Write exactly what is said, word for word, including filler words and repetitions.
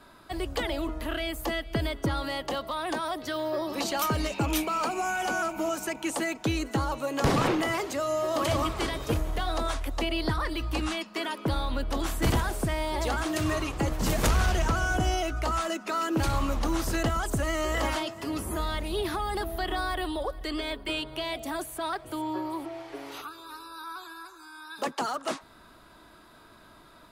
गणे उठ रहे से तने चावे दबाना जो विशाल अंबा वाला बोस किसे की दाव न माने जो तेरा चिट्टा आँख तेरी लाल की में तेरा काम दूसरा से जान मेरी एच आर आरे काल का नाम दूसरा से क्यों सारी हाड़ फरार मौत ने दे के झांसा तू बता